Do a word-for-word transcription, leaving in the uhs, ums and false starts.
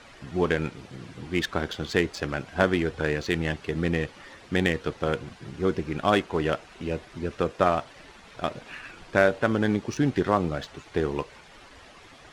vuoden viisi kahdeksan seitsemän häviötä ja sen jälkeen menee, menee tota, joitakin aikoja. Ja, ja tota, tämä tämmöinen niin kuin syntirangaistus